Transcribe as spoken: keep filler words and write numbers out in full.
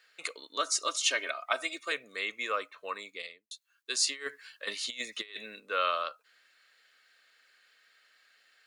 let's let's check it out. I think he played maybe like twenty games this year, and he's getting the